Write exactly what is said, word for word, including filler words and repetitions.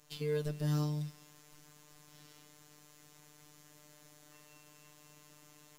Hear the bell.